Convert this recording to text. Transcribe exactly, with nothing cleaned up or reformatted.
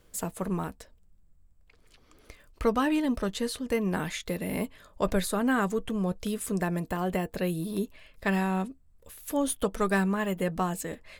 s-a format. Probabil în procesul de naștere, o persoană a avut un motiv fundamental de a trăi, care a fost o programare de bază